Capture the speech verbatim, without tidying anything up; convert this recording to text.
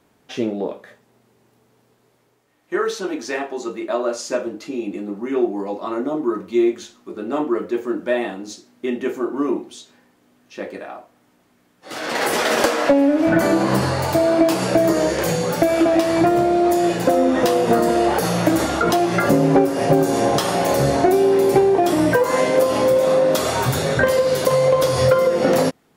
look. Here are some examples of the L S seventeen in the real world on a number of gigs with a number of different bands in different rooms. Check it out.